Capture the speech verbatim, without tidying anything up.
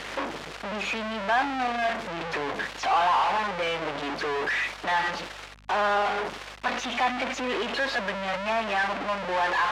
di sini banget gitu, seolah-olah ada yang begitu. Nah, uh, percikan kecil itu sebenarnya yang membuat